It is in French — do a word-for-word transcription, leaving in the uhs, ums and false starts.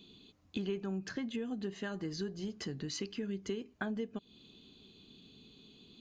Il est donc très dur de faire des audits de sécurité indépendants.